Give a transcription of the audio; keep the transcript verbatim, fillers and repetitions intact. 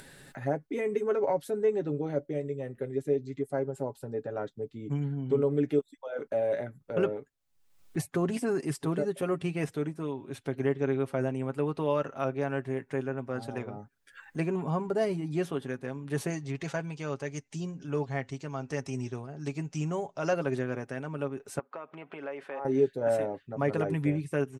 Happy ending मतलब option देंगे तुमको हैप्पी एंडिंग एंड करने, जैसे जीटी फाइव में सब ऑप्शन देते हैं लास्ट में कि तुम लोग मिलके उसी को मतलब स्टोरी से स्टोरी तो चलो ठीक है, स्टोरी तो स्पेकुलेट करने का फायदा नहीं है, मतलब वो तो और आगे आना ट्रे, ट्रेलर में पता चलेगा। लेकिन हम बताएं ये, ये सोच रहे थे हम, जैसे जीटी फाइव में क्या होता है कि तीन लोग हैं, ठीक है मानते हैं तीन हीरो हैं, लेकिन तीनों अलग अलग जगह रहता है ना, मतलब सबका अपनी अपनी लाइफ है। ये तो है, माइकल अपनी बीवी के साथ